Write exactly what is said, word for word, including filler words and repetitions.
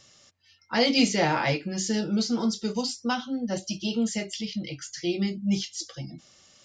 All diese Ereignisse müssen uns bewusst machen, dass die gegensätzlichen Extreme nichts bringen.